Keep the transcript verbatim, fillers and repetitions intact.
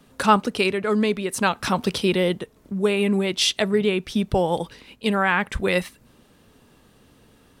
complicated, or maybe it's not complicated, way in which everyday people interact with